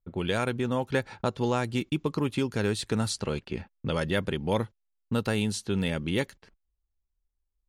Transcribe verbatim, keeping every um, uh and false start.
окуляры бинокля от влаги и покрутил колесико настройки, наводя прибор на таинственный объект